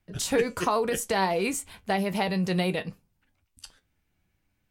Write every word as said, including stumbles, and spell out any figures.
two coldest days they have had in Dunedin.